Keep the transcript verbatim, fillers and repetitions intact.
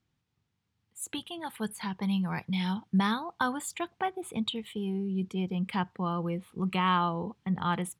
Speaking of what's happening right now, Mal, I was struck by this interview you did in Capua with Lugao, an artist